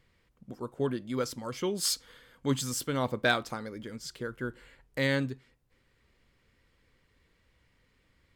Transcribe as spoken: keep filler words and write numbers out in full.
recorded U S Marshals, which is a spin-off about Tommy Lee Jones' character, and